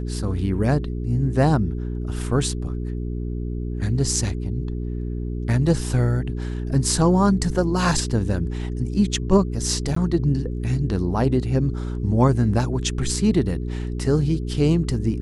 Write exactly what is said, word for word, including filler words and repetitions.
So he read in them a first book, and a second, and a third, and so on to the last of them, and each book astounded and delighted him more than that which preceded it, till he came to the